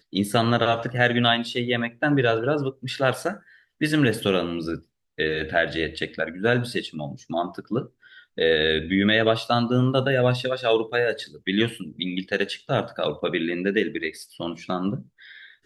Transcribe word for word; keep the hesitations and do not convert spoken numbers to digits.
İnsanlar artık her gün aynı şeyi yemekten biraz biraz bıkmışlarsa bizim restoranımızı e, tercih edecekler. Güzel bir seçim olmuş, mantıklı. E, büyümeye başlandığında da yavaş yavaş Avrupa'ya açılır. Biliyorsun İngiltere çıktı artık, Avrupa Birliği'nde değil, Brexit sonuçlandı.